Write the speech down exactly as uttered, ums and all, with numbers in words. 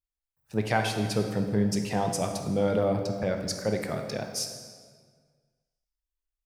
for the cash that he took from Poon's accounts after the murder to pay off his credit card debts.